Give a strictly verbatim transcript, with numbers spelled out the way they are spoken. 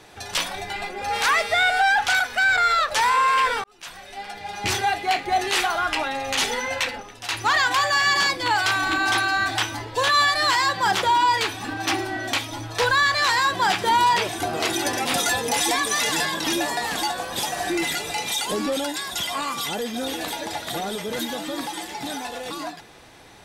አሪፍ ነው ባሉ በረንዳ